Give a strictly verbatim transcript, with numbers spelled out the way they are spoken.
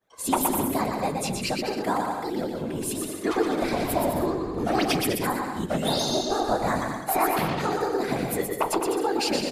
新鲜感但情商更高，更有同理心。如果你的孩子哭，不要指责他，一定要抱抱他。三、好动的孩子精力旺盛，